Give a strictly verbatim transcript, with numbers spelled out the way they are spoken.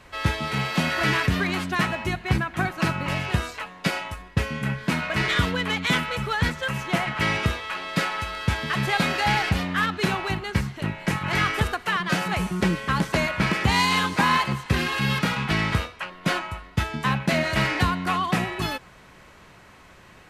when my friends tried to dip in my personal business. But now when they ask me questions, yeah, I tell them, girl, I'll be your witness, and I'll testify and I'll say, I said, damn right it's true. I better knock on wood.